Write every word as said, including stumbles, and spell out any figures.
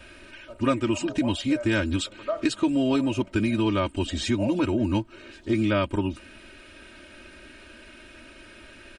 Durante los últimos siete años es como hemos obtenido la posición número uno en la producción